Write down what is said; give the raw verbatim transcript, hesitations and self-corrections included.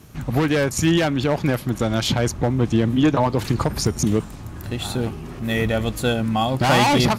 Obwohl der Silian mich auch nervt mit seiner scheiß Bombe, die er mir dauernd auf den Kopf setzen wird. Kriegst du? Nee, der wird äh, Maokai geben. Ich hab,